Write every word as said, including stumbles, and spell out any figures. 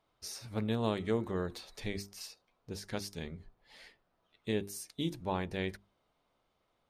This vanilla yogurt tastes disgusting. It's eat-by-date